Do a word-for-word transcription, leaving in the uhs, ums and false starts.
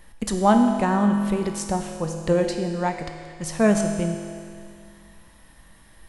Its one gown of faded stuff was dirty and ragged, as hers had been.